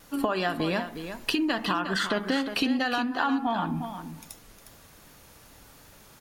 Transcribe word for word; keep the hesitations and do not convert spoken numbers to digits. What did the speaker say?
Feuerwehr, Kindertagesstätte Kinderland am Horn.